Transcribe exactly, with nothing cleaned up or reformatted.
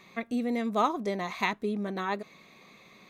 aren't even involved in a happy monogamous